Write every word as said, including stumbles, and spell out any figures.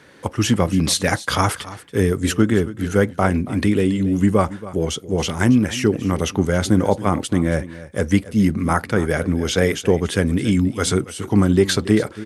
Og pludselig var vi en stærk kraft. Vi, skulle ikke, vi var ikke bare en, en del af E U, vi var vores, vores egen nation, når der skulle være sådan en opremsning af, af vigtige magter i verden, U S A, Storbritannien, E U, altså så kunne man lægge sig der